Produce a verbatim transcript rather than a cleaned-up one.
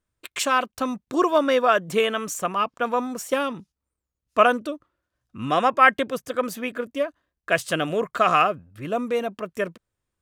कक्षार्थं पूर्वमेव अध्ययनं समाप्नवं स्याम्, परन्तु मम पाठ्यपुस्तकं स्वीकृत्य कश्चन मूर्खः विलम्बेन प्रत्यर्पयत्।